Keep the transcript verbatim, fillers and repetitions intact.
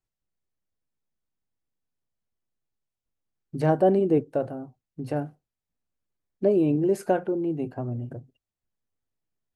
ज्यादा नहीं देखता था। जा नहीं, इंग्लिश कार्टून नहीं देखा मैंने कभी।